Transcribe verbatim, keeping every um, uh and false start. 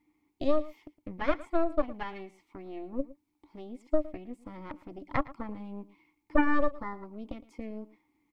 If that sounds like that is for you, please feel free to sign up for the upcoming Karate Call, where we get to